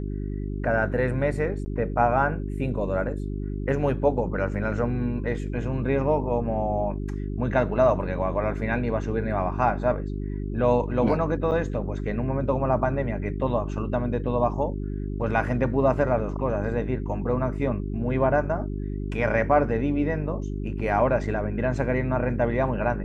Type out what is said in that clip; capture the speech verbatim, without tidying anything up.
cada tres meses te pagan cinco dólares. Es muy poco, pero al final son, es, es un riesgo como muy calculado, porque Coca-Cola al final ni va a subir ni va a bajar, ¿sabes? Lo, lo bueno que todo esto, pues que en un momento como la pandemia, que todo, absolutamente todo bajó, pues la gente pudo hacer las dos cosas, es decir, compró una acción muy barata que reparte dividendos y que ahora si la vendieran sacarían una rentabilidad muy grande.